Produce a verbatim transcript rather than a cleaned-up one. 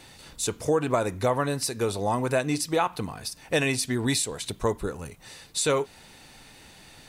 supported by the governance that goes along with that, needs to be optimized, and it needs to be resourced appropriately. So